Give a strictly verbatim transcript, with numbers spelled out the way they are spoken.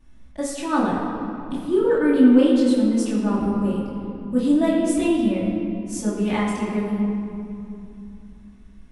Estrella, if you were earning wages from Mister Robert Wade, would he let you stay here? Sylvia asked eagerly.